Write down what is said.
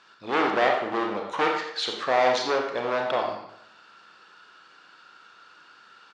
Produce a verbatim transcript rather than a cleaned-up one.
The little doctor gave him a quick, surprised look and went on.